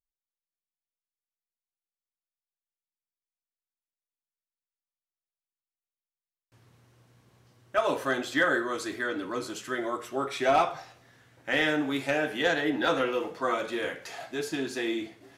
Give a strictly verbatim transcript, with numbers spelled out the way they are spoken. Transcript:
Hello friends, Jerry Rosa here in the Rosa String Works workshop, and we have yet another little project. This is a